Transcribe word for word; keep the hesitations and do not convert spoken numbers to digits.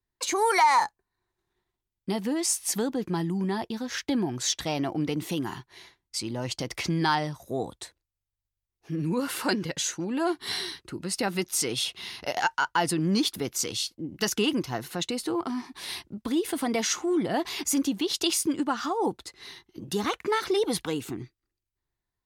Schule! Nervös zwirbelt Maluna ihre Stimmungssträhne um den Finger. Sie leuchtet knallrot. Nur von der Schule? Du bist ja witzig. Äh, also nicht witzig. Das Gegenteil, verstehst du? Briefe von der Schule sind die wichtigsten überhaupt. Direkt nach Liebesbriefen.